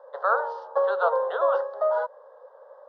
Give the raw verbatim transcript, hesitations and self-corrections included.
Diverse to the news.